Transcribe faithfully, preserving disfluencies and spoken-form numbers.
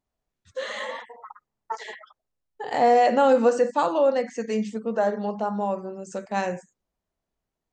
É, não, e você falou, né, que você tem dificuldade de montar móvel na sua casa.